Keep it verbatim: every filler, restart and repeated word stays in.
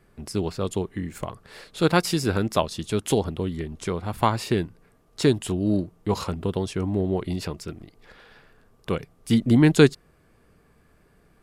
子，我是要做预防，所以他其实很早期就做很多研究，他发现建筑物有很多东西会默默影响着你。对，里面最